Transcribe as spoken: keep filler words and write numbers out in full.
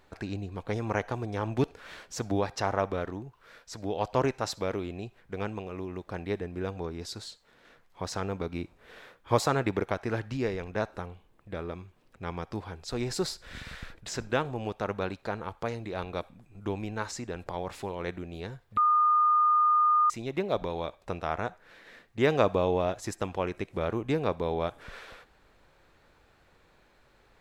seperti ini. Makanya mereka menyambut sebuah cara baru, sebuah otoritas baru ini dengan mengelulukan dia dan bilang bahwa Yesus, Hosana bagi, Hosana diberkatilah dia yang datang dalam nama Tuhan. So Yesus sedang memutarbalikkan apa yang dianggap dominasi dan powerful oleh dunia. Isinya dia nggak bawa tentara, dia nggak bawa sistem politik baru, dia nggak bawa